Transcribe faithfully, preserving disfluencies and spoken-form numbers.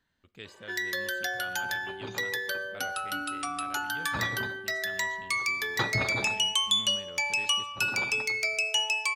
Orquestas de música maravillosa para gente maravillosa. Estamos en su en número tres, que es